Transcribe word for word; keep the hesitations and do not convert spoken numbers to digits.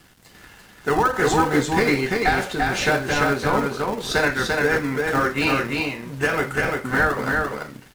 The workers will be paid, paid after the shutdown is over. Senator Ben Cardin, Democrat, Maryland. Maryland.